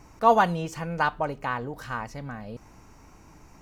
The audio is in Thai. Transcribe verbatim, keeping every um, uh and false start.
ก็วันนี้ฉันรับบริการลูกค้าใช่ไหม